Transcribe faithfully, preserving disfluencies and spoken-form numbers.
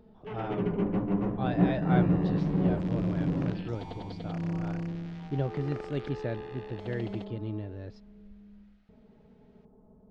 Um, I, I, I'm just, yeah, blown away. That's really cool stuff. Uh, you know, because it's, like you said, at the very beginning of this,